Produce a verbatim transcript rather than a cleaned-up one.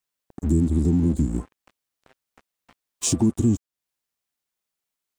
Dentro da melodia. Chegou três